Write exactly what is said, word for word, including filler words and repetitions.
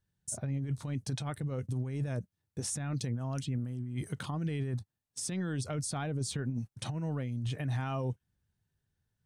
I think a good point to talk about the way that the sound technology maybe accommodated singers outside of a certain tonal range and how